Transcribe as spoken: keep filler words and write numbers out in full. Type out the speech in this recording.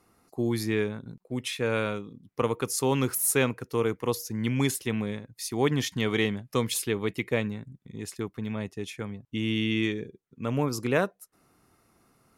Кузе, куча провокационных сцен, которые просто немыслимы в сегодняшнее время, в том числе в Ватикане, если вы понимаете, о чем я. И, на мой взгляд,